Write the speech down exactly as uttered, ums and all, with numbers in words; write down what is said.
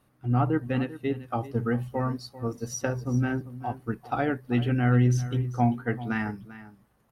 Another benefit of the reforms was the settlement of retired legionaries in conquered land.